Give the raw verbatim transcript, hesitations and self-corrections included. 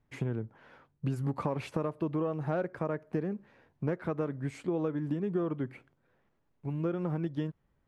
düşünelim. Biz bu karşı tarafta duran her karakterin ne kadar güçlü olabildiğini gördük. Bunların hani genç